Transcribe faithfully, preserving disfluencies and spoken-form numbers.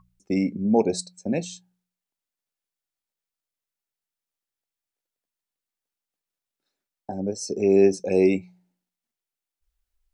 the modest finish. And this is a